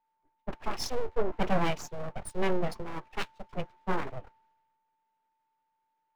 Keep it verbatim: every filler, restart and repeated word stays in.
The Fashion Confederation with its members now practically defined